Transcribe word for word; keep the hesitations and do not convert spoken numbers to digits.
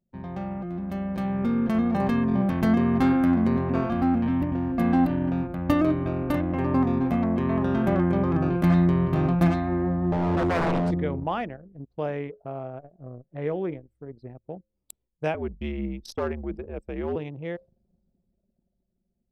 To go minor and play uh, uh, Aeolian, for example, that would be starting with the F Aeolian here,